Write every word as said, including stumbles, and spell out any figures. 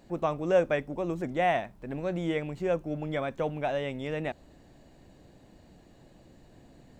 กูตอนกูเลิกไปกูก็รู้สึกแย่แต่มันก็ดีเองมึงเชื่อกูมึงอย่ามาจมกับอะไรอย่างนี้เลยเนี่ย